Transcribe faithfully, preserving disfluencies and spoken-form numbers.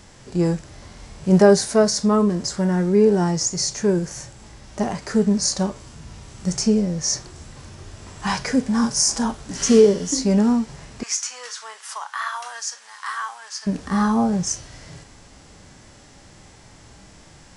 you in those first moments when I realized this truth, that I couldn't stop the tears. I could not stop the tears, you know. These tears went for hours and hours and hours.